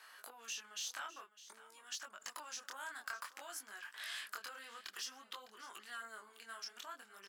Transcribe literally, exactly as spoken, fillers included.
такого же масштаба, не масштаба, такого же плана, как Познер, которые вот живут долго, ну, Лиана Лунгина уже умерла давно,